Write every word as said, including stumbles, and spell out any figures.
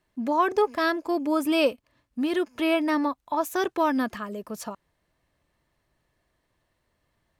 बढ्दो कामको बोझले मेरो प्रेरणामा असर पर्न थालेको छ।